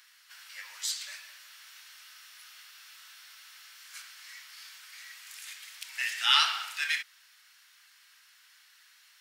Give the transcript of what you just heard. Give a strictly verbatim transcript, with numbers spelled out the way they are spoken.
e muscoli. Metà devi